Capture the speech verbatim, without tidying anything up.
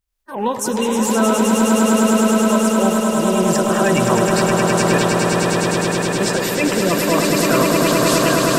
Lots of these, uh, lots of these hiding holes. Yes, I think enough for myself.